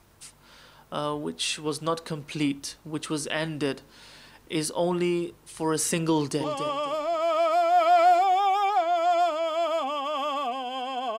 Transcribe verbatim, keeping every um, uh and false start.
uh, which was not complete, which was ended, is only for a single day.